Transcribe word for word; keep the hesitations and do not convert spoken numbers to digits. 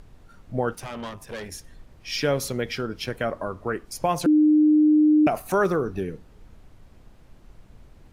more time on today's show, so make sure to check out our great sponsor. Without further ado,